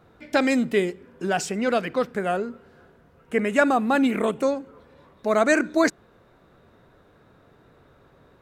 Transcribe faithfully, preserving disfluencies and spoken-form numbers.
Directamente la señora de Cospedal, que me llama manirroto por haber puesto